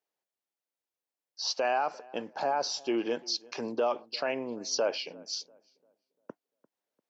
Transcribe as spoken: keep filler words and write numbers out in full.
Staff and past students conduct training sessions.